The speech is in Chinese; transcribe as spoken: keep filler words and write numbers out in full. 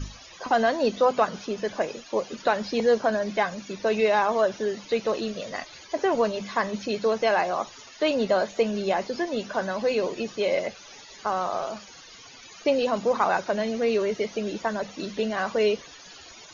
可能你做短期是可以，我短期是可能讲几个月啊，或者是最多一年啊。但是如果你长期做下来哦，对你的心理啊，就是你可能会有一些呃心理很不好啊，可能你会有一些心理上的疾病啊，会